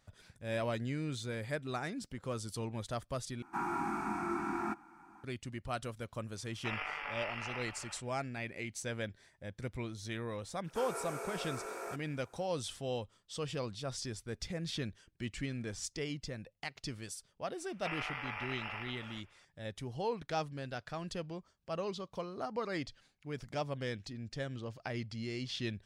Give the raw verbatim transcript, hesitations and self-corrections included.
uh, our news uh, headlines because it's almost half past eleven. To be part of the conversation uh, on zero eight six one nine eight seven zero zero zero. Some thoughts, some questions. I mean, the cause for social justice, the tension between the state and activists. What is it that we should be doing really uh, to hold government accountable, but also collaborate with government in terms of ideation